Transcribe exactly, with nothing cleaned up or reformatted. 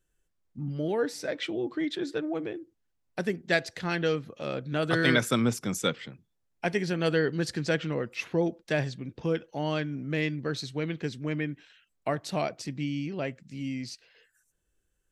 more sexual creatures than women. I think that's kind of another. I think that's a misconception. I think it's another misconception or a trope that has been put on men versus women, because women are taught to be like these